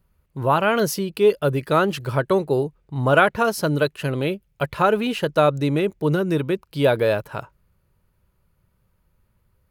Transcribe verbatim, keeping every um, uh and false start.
वाराणसी के अधिकांश घाटों को मराठा संरक्षण में अठारहवीं शताब्दी में पुनर्निर्मित किया गया था।